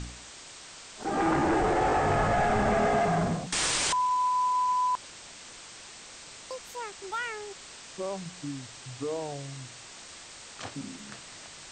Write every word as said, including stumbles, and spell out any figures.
Something's down.